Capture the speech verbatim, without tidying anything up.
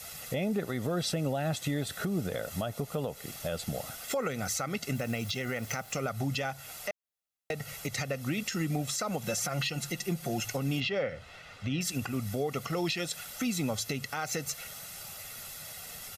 Aimed at reversing last year's coup there, Michael Kaloki has more. Following a summit in the Nigerian capital, Abuja, it had agreed to remove some of the sanctions it imposed on Niger. These include border closures, freezing of state assets,